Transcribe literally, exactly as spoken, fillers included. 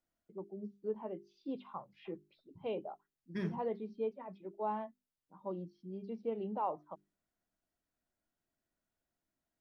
这个公司它的气场是匹配的，以及它的这些价值观，然后以及这些领导层。